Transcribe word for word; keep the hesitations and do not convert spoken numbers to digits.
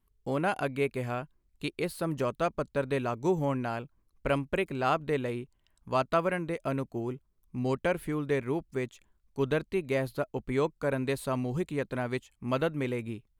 ਉਨ੍ਹਾਂ ਅੱਗੇ ਕਿਹਾ ਕਿ ਇਸ ਸਮਝੌਤਾ ਪੱਤਰ ਦੇ ਲਾਗੂ ਹੋਣ ਨਾਲ ਪ੍ਰੰਪਰਿਕ ਲਾਭ ਦੇ ਲਈ ਵਾਤਾਵਰਣ ਦੇ ਅਨੁਕੂਲ ਮੋਟਰ ਫਿਊਲ ਦੇ ਰੂਪ ਵਿੱਚ ਕੁਦਰਤੀ ਗੈਸ ਦਾ ਉਪਯੋਗ ਕਰਨ ਦੇ ਸਾਮੂਹਿਕ ਯਤਨਾਂ ਵਿੱਚ ਮਦਦ ਮਿਲੇਗੀ।